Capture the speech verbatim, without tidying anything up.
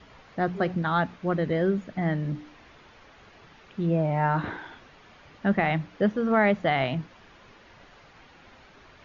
that's like not what it is, and yeah. Okay, this is where I say